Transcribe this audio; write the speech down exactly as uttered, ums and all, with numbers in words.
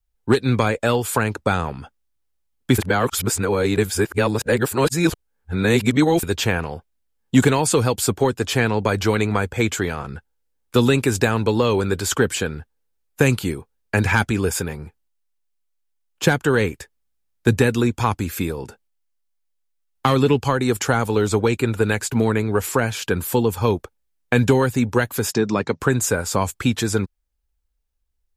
Written by L. Frank Baum. The channel. You can also help support the channel by joining my Patreon. The link is down below in the description. Thank you, and happy listening. Chapter eight. The Deadly Poppy Field. Our little party of travelers awakened the next morning refreshed and full of hope, and Dorothy breakfasted like a princess off peaches and